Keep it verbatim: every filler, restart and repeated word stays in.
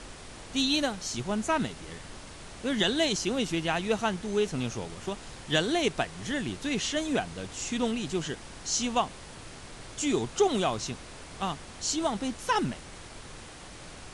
第一呢，喜欢赞美别人。因为人类行为学家约翰·杜威曾经说过，说人类本质里最深远的驱动力就是希望具有重要性，啊，希望被赞美。